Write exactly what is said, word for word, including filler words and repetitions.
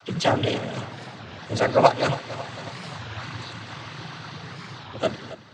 Xin chào các bạn nhé.